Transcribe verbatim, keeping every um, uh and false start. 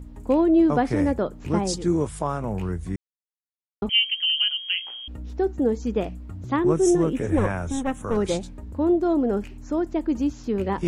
購入場所など伝える。一つの市でさんぶんのいちの中学校でコンドームの装着実習が